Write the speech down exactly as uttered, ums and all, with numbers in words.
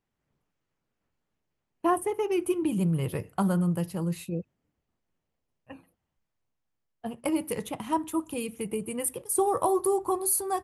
Felsefe ve din bilimleri alanında çalışıyorum. Evet, hem çok keyifli dediğiniz gibi zor olduğu konusuna